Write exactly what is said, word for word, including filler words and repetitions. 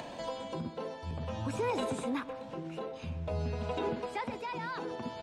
我现在就去寻他。小姐加油！